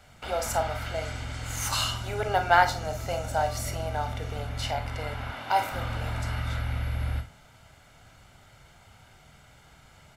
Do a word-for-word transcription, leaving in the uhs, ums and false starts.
Your summer fling. You wouldn't imagine the things I've seen after being checked in. I feel bloated.